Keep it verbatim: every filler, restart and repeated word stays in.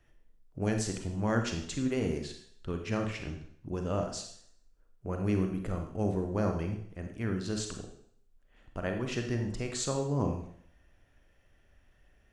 whence it can march in two days to a junction with us, when we would become overwhelming and irresistible. But I wish it didn't take so long.